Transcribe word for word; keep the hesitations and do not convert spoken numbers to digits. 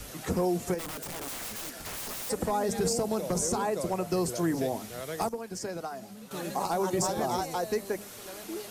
co-favorites. Surprised if someone besides one of those three won. I'm willing to say that I am. I would be surprised. I, I think that